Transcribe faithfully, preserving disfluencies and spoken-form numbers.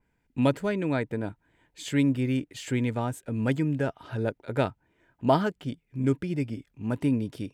ꯃꯊ꯭ꯋꯥꯏ ꯅꯨꯉꯥꯏꯇꯅ ꯁ꯭ꯔꯤꯡꯒꯦꯔꯤ ꯁ꯭ꯔꯤꯅꯤꯋꯥꯁ ꯃꯌꯨꯝꯗ ꯍꯜꯂꯛꯑꯒ ꯃꯍꯥꯛꯀꯤ ꯅꯨꯄꯤꯗꯒꯤ ꯃꯇꯦꯡ ꯅꯤꯈꯤ꯫